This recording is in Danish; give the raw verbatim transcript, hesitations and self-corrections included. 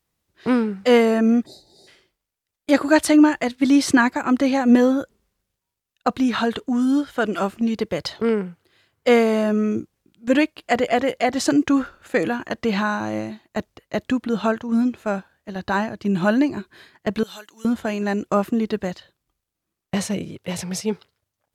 Mm. Øhm, jeg kunne godt tænke mig, at vi lige snakker om det her med at blive holdt ude for den offentlige debat. Mm. Øhm, ved du ikke, er det, er, det, er det sådan, du føler, at, det har, øh, at, at du er blevet holdt uden for, eller dig og dine holdninger, er blevet holdt uden for en eller anden offentlig debat? Altså, hvad skal man sige?